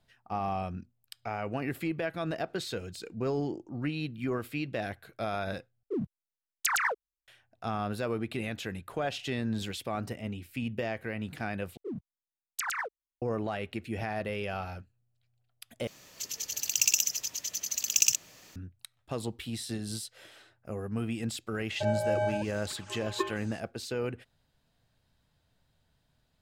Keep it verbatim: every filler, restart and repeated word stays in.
Um, I want your feedback on the episodes. We'll read your feedback. Uh, um, is that way we can answer any questions, respond to any feedback or any kind of, or like if you had a, uh, a puzzle pieces or movie inspirations that we uh, suggest during the episode.